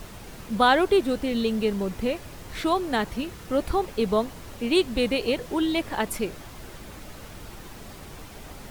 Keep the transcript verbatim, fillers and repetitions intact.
বারোটি জ্যোতির্লিঙ্গের মধ্যে সোমনাথই প্রথম এবং ঋগ্বেদে এর উল্লেখ আছে।